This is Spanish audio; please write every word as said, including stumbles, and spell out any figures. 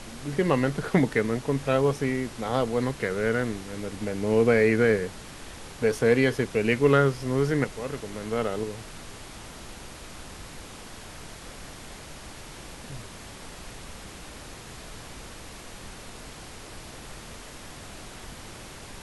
últimamente como que no he encontrado así nada bueno que ver en, en el menú de ahí de, de series y películas. No sé si me puedo recomendar algo.